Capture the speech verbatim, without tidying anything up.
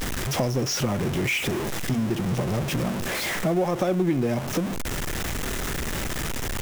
fazla ısrar ediyor işte indirim falan filan. Ben bu hatayı bugün de yaptım.